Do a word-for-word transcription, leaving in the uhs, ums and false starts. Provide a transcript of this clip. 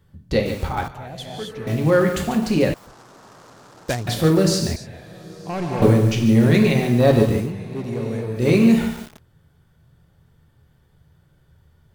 Day podcast for January twentieth. Thanks for listening. Audio engineering and editing, video editing.